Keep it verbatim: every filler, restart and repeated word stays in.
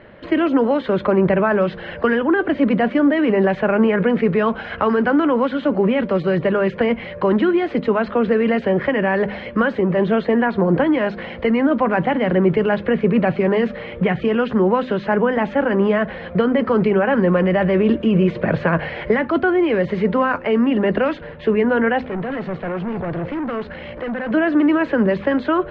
Cielos nubosos con intervalos, con alguna precipitación débil en la serranía al principio, aumentando nubosos o cubiertos desde el oeste, con lluvias y chubascos débiles en general, más intensos en las montañas, tendiendo por la tarde a remitir las precipitaciones y a cielos nubosos, salvo en la serranía, donde continuarán de manera débil y dispersa. La cota de nieve se sitúa en mil metros, subiendo en horas centrales hasta los mil cuatrocientos. Temperaturas mínimas en descenso.